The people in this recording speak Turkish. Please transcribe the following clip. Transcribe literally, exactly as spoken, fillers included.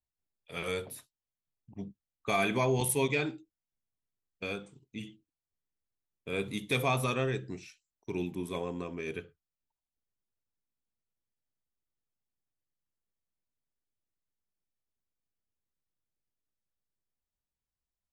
Evet. Bu galiba Volkswagen, evet, ilk, evet, ilk defa zarar etmiş kurulduğu zamandan beri.